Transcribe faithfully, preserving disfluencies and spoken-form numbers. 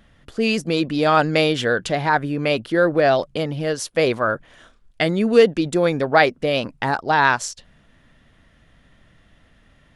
pleased me beyond measure to have you make your will in his favor, and you would be doing the right thing at last.